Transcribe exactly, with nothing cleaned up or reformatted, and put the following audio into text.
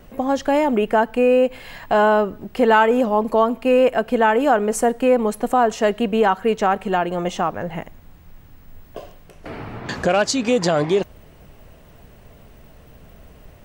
पहुंच गए अमेरिका के खिलाड़ी, हांगकांग के खिलाड़ी और मिस्र के मुस्तफ़ा अल शर्की भी आखिरी चार खिलाड़ियों में शामिल हैं। कराची के जहांगीर